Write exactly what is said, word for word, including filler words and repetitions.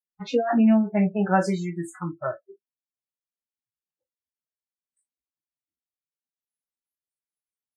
Actually, let me know if anything causes you discomfort.